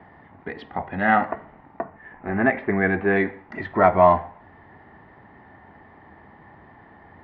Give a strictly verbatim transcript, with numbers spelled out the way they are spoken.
bits popping out. And then the next thing we're going to do is grab our